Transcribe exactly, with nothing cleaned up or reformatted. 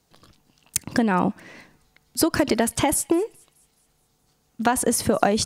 Genau. So könnt ihr das testen. Was ist für euch